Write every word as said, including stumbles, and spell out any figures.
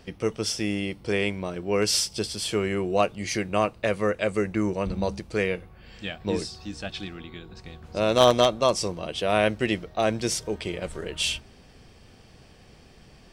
I'm purposely playing my worst just to show you what you should not ever ever do on the multiplayer. Yeah, mode. He's, he's actually really good at this game. So. Uh, no, not not so much. I'm pretty. I'm just okay average.